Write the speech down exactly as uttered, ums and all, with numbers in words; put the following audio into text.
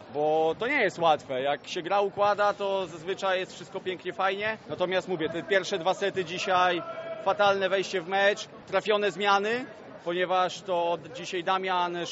Bo to nie jest łatwe. Jak się gra układa, to zazwyczaj jest wszystko pięknie, fajnie. Natomiast mówię, te pierwsze dwa sety dzisiaj, fatalne wejście w mecz, trafione zmiany, ponieważ to dzisiaj Damian